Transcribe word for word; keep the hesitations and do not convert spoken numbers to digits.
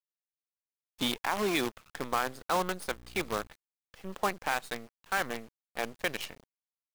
The alley-oop combines elements of teamwork, pinpoint passing, timing, and finishing.